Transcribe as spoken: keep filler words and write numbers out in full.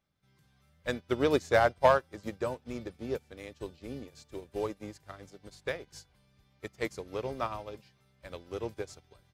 And the really sad part is you don't need to be a financial genius to avoid these kinds of mistakes. It takes a little knowledge and a little discipline.